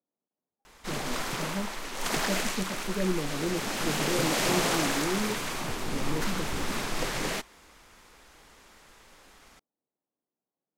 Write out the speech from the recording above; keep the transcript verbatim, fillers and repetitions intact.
Ça c'est également dans le